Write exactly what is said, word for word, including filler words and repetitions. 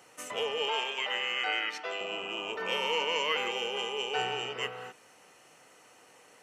солнышку поем.